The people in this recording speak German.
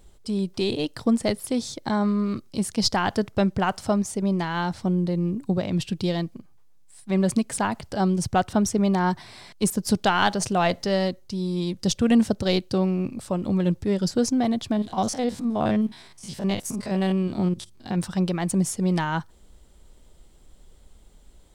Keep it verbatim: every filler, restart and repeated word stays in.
Die Idee grundsätzlich ähm, ist gestartet beim Plattformseminar von den U B M-Studierenden. Wem das nichts sagt, ähm, das Plattformseminar ist dazu da, dass Leute, die der Studienvertretung von Umwelt- und Bioressourcenmanagement aushelfen wollen, sich vernetzen können und einfach ein gemeinsames Seminar